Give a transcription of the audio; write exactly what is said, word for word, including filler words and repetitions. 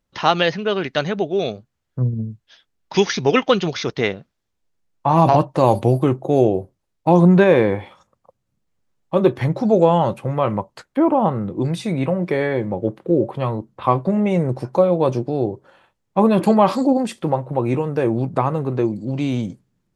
다음에 생각을 일단 해보고, 음. 그 혹시 먹을 건 좀 혹시 어때? 아, 아, 맞다. 먹을 거. 아, 근데, 아, 근데 밴쿠버가 정말 막 특별한 음식 이런 게 막 없고, 그냥 다국민 국가여가지고, 아, 그냥 정말 한국 음식도 많고 막 이런데, 우- 나는 근데 우리